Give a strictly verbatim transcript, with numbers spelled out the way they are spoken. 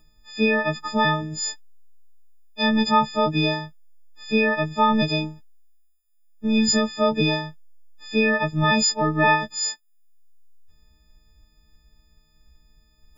fear of clowns, emetophobia, fear of vomiting, musophobia, fear of mice or rats.